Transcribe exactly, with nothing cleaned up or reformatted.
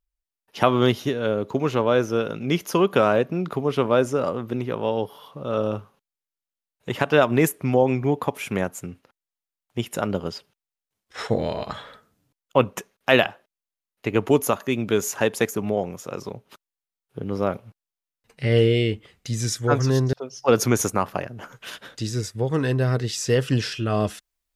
Ich habe mich äh, komischerweise nicht zurückgehalten. Komischerweise bin ich aber auch... Äh, ich hatte am nächsten Morgen nur Kopfschmerzen. Nichts anderes. Boah. Und, Alter, der Geburtstag ging bis halb sechs Uhr morgens, also. Ich will nur sagen. Ey, dieses Wochenende... Oder zumindest das Nachfeiern. Dieses Wochenende hatte ich sehr viel Schlaf.